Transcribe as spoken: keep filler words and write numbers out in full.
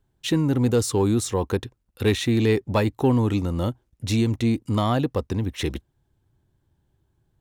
Russian നിർമ്മിത Soyuz rocket റഷ്യയിലെ ബൈകോണൂരിൽ നിന്ന് ജിഎംടി നാല് പത്തിന് വിക്ഷേപിച്ചു.